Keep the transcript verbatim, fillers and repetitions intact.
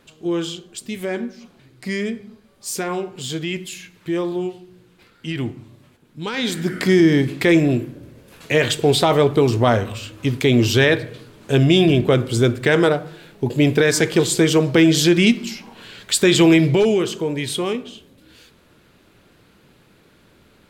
hoje estivemos, que são geridos pelo I R U. Mais de que quem é responsável pelos bairros e de quem os gere, a mim, enquanto Presidente de Câmara, o que me interessa é que eles sejam bem geridos, que estejam em boas condições